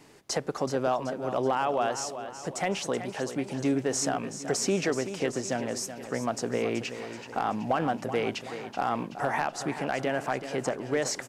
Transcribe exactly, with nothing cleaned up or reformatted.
typical development would allow us, potentially, because we can do this um, procedure with kids as young as three months of age, um, one month of age, um, perhaps we can identify kids at risk